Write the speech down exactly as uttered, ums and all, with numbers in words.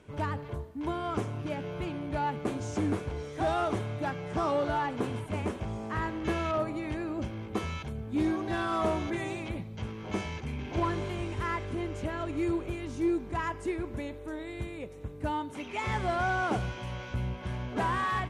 got monkey finger, he shoot Coca-Cola, he said, I know you, you know me. One thing I can tell you is you got to be free. Come together right